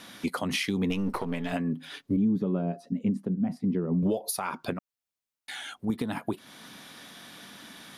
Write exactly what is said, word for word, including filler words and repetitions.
you're consuming incoming and news alerts and instant messenger and WhatsApp, and we're gonna we